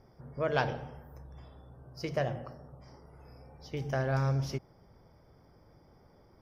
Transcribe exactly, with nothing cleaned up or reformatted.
वर लागला सीताराम सीताराम सी